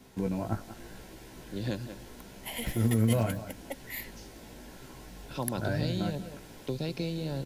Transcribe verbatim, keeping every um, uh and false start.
luôn đúng không ạ? Yeah. Đúng rồi. Không mà tôi thấy nói... tôi thấy cái